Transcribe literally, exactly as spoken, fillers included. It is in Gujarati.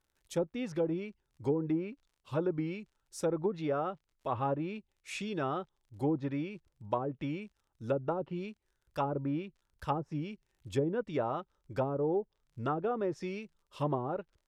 છત્તીસગઢી, ગોંડી, હલબી, સરગુજિયા, પહારી, શીના, ગોજરી, બાલ્ટી, લદ્દાખી, કાર્બી, ખાસી, જૈનતિયા, ગારો, નાગામેસી, હમાર,